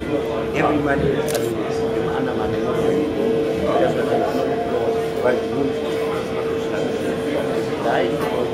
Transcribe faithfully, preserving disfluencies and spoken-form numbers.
Every money is a mana mana no.